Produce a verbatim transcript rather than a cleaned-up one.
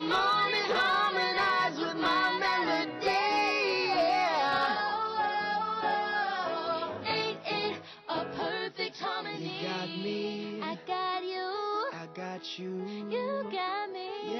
Morning harmonize with my melody, yeah. Oh, oh, oh. Ain't it a perfect harmony? You got me, I got you, I got you, you got me.